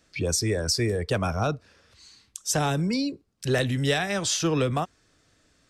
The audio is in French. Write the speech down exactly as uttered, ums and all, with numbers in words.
puis assez, assez euh, camarade. Ça a mis la lumière sur le manque